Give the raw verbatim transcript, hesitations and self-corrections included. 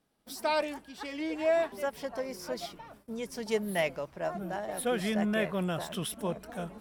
W starym Kisielinie. Zawsze to jest coś niecodziennego, prawda? Coś innego nas tu spotka.